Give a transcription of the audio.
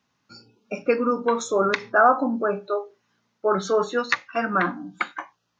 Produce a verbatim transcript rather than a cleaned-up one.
Este grupo solo estaba compuesto por socios germanos.